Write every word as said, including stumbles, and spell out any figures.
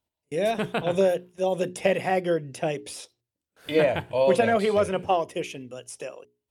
Yeah, all the all the Ted Haggard types. Yeah, all Which I know that he wasn't a shit. politician, but still.